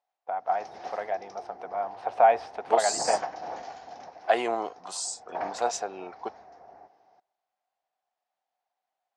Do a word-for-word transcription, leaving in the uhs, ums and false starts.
طب عايز تتفرج عليه مثلا، تبقى مسلسل عايز تتفرج عليه بص تاني؟ اي م... بص المسلسل كنت